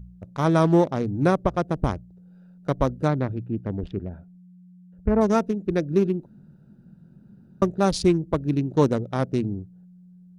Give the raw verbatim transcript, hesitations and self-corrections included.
Akala mo ay napakatapat kapag ka nakikita mo sila. Pero ang ating pinaglilingkod, ang klaseng paglilingkod ang ating